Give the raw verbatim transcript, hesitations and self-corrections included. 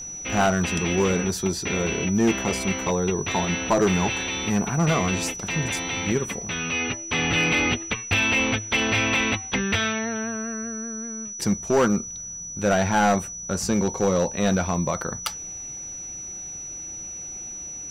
patterns of the wood. This was a new custom color that we're calling Buttermilk, and I don't know, I just I think it's beautiful. It's important that I have a single coil and a humbucker.